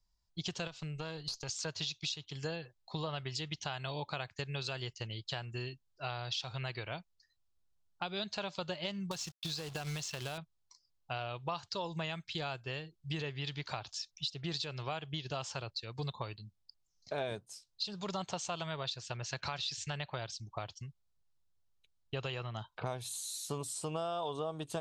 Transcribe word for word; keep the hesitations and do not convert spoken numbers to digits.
İki tarafında işte stratejik bir şekilde kullanabileceği bir tane o karakterin özel yeteneği kendi e, şahına göre. Abi ön tarafa da en basit düzeyden mesela e, bahtı olmayan piyade birebir bir kart. İşte bir canı var, bir de hasar atıyor. Bunu koydun. Evet. Şimdi buradan tasarlamaya başlasa mesela karşısına ne koyarsın bu kartın? Ya da yanına. Karşısına o zaman bir